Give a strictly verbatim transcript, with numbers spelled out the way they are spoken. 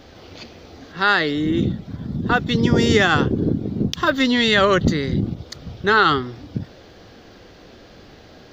Hi, Happy New Year, Happy New Year wote. Naam.